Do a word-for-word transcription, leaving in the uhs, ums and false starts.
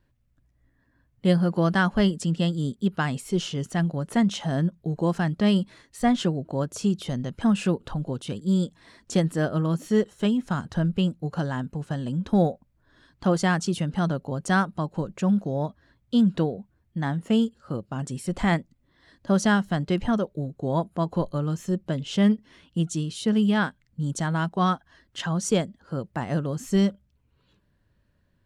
联合国大会今天以一百四十三国赞成、五国反对、三十五国弃权的票数通过决议，谴责俄罗斯非法吞并乌克兰部分领土。投下弃权票的国家包括中国、印度、南非和巴基斯坦。投下反对票的五国包括俄罗斯本身以及叙利亚、尼加拉瓜、朝鲜和白俄罗斯。